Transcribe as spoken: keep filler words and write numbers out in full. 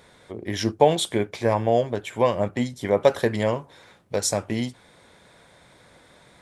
Et je pense que clairement, bah, tu vois, un pays qui va pas très bien, bah, c'est un pays